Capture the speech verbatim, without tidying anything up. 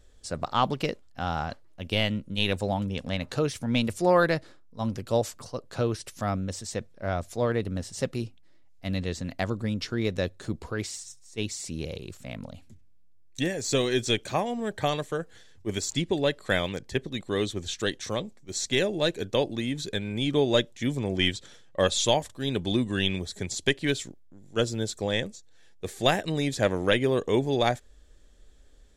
subobligate. Uh, again, native along the Atlantic coast from Maine to Florida, along the Gulf coast from Mississippi, uh, Florida to Mississippi, and it is an evergreen tree of the Cupressaceae family. Yeah, so it's a columnar conifer with a steeple-like crown that typically grows with a straight trunk. The scale-like adult leaves and needle-like juvenile leaves are a soft green to blue-green with conspicuous resinous glands. The flattened leaves have a regular oval